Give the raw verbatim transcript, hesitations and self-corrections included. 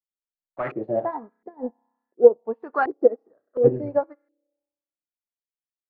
乖学生。但但我不是乖学生，我是一个非